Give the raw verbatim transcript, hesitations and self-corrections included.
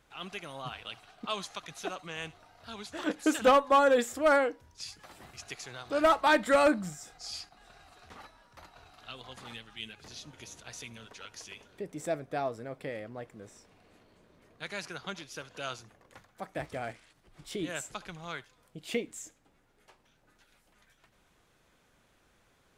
I'm thinking a lie. Like, I was fucking set up, man. I was fucking set It's up. not mine, I swear. These sticks are not They're mine. They're not my drugs. I will hopefully never be in that position because I say no to drugs, see. fifty-seven thousand. Okay, I'm liking this. That guy's got one hundred seven thousand. Fuck that guy. He cheats. Yeah, fuck him hard. He cheats.